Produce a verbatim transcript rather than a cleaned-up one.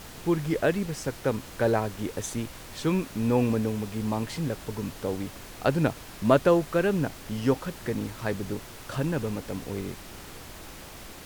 ꯄꯨꯔꯒꯤ ꯑꯔꯤꯕ ꯁꯛꯇꯝ ꯀꯂꯥꯒꯤ ꯑꯁꯤ ꯁꯨꯝ ꯅꯣꯡꯃ ꯅꯣꯡꯃꯒꯤ ꯃꯥꯡꯁꯤꯜꯂꯛꯄꯒꯨꯝ ꯇꯧꯏ꯫ ꯑꯗꯨꯅ ꯃꯇꯧ ꯀꯔꯝꯅ ꯌꯣꯛꯈꯠꯀꯅꯤ ꯍꯥꯏꯕꯗꯨ ꯈꯟꯅꯕ ꯃꯇꯝ ꯑꯣꯏꯔꯦ꯫